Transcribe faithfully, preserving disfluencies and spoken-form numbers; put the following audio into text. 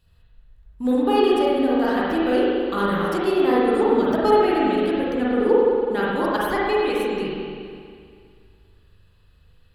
ముంబైలో జరిగిన ఒక హత్యపై ఆ రాజకీయ నాయకుడు మతపరమైన మెలిక పెట్టినప్పుడు నాకు అసహ్యం వేసింది.